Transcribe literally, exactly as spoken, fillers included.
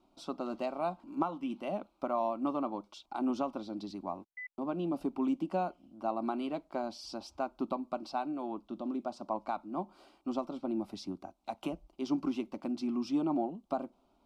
sota de terra, mal dit, eh? Però no dona vots. A nosaltres ens és igual. No venim a fer política de la manera que s'està tothom pensant o tothom li passa pel cap, no? Nosaltres venim a fer ciutat. Aquest és un projecte que ens il·lusiona molt per